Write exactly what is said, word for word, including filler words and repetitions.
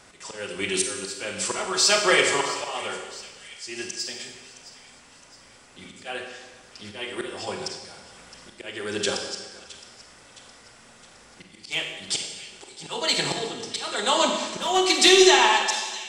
Declare that we deserve to spend forever separated from our Father. See the distinction? You've got to, you've got to get rid of the holiness of God. You've got to get rid of the justice of God. You can't, you can't, nobody can hold them together. No one, no one can do that.